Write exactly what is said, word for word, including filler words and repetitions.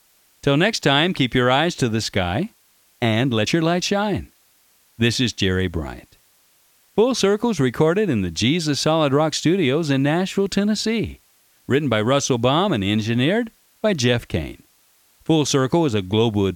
Till next time, keep your eyes to the sky and let your light shine. This is Jerry Bryant. Full Circle's recorded in the Jesus Solid Rock Studios in Nashville, Tennessee. Written by Russell Baum and engineered by Jeff Kane. Full Circle is a Globewood